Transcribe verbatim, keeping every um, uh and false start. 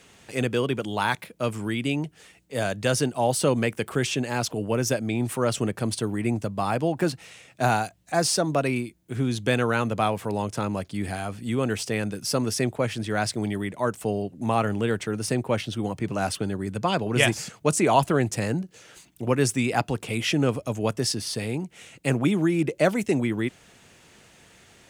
inability but lack of reading uh, doesn't also make the Christian ask, well, what does that mean for us when it comes to reading the Bible? Because uh, as somebody who's been around the Bible for a long time like you have, you understand that some of the same questions you're asking when you read artful modern literature are the same questions we want people to ask when they read the Bible. What is yes. the, what's the author intend? What is the application of, of what this is saying? And we read everything we read